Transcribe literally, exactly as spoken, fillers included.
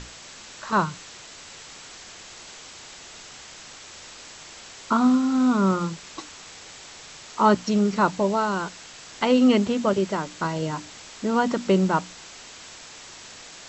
ค่ะอ่า อ๋อจริงค่ะเพราะว่าไอ้เงินที่บริจาคไปอ่ะไม่ว่าจะเป็นแบบ